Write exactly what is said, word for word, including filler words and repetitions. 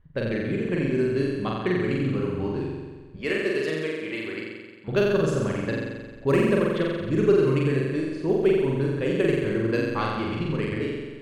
தங்கள் வீடுகளில் இருந்து மக்கள் வெளியில் வரும்போது இரண்டு கஜங்கள் இடைவெளி, முகக்கவசம் அணிதல், குறைந்தபட்சம் இருபது நொடிகளுக்கு சோப்பை கொண்டு கைகளை கழுவுதல் ஆகிய விதிமுறைகளை